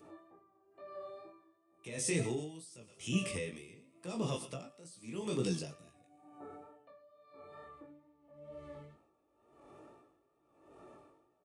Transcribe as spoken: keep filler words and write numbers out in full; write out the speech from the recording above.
कैसे हो? सब ठीक है में कब हफ्ता तस्वीरों में बदल जाता है।